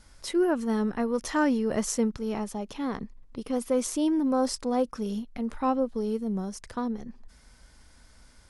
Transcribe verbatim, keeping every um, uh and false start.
Two of them I will tell you as simply as I can, because they seem the most likely and probably the most common.